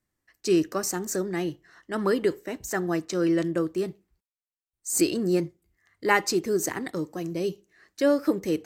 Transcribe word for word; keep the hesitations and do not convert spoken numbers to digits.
Chỉ có sáng sớm nay, nó mới được phép ra ngoài trời lần đầu tiên. Dĩ nhiên là chỉ thư giãn ở quanh đây, chứ không thể